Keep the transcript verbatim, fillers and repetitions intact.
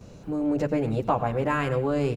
มึงมึงจะเป็นอย่างนี้ต่อไปไม่ได้นะเว้ย